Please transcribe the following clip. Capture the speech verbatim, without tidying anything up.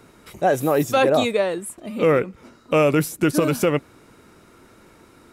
That is not easy to get off. Fuck you guys. I hate All right. you. Uh, there's there's other seven.